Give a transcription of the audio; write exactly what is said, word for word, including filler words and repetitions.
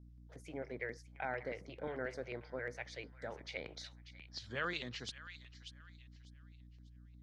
the senior leaders are the, the owners or the employers actually don't change. It's very interesting.